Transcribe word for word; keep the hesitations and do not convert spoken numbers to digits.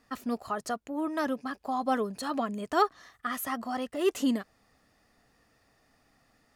आफ्नो खर्च पूर्ण रूपमा कभर हुन्छ भन्ने त आशा गरेकै थिइनँ।